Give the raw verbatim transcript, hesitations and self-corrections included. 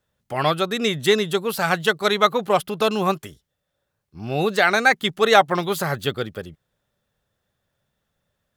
ଆପଣ ଯଦି ନିଜେ ନିଜକୁ ସାହାଯ୍ୟ କରିବାକୁ ପ୍ରସ୍ତୁତ ନୁହଁନ୍ତି, ମୁଁ ଜାଣେନା କିପରି ଆପଣଙ୍କୁ ସାହାଯ୍ୟ କରିପାରିବି।